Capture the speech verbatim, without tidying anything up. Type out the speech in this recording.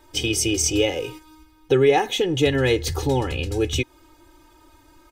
T C C A. The reaction generates chlorine, which you